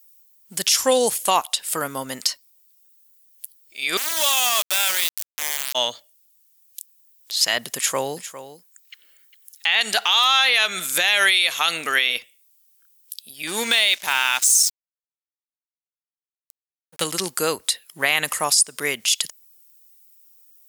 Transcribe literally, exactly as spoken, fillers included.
The troll thought for a moment. "You are very small," said the troll. The troll. "And I am very hungry. You may pass." The little goat ran across the bridge to the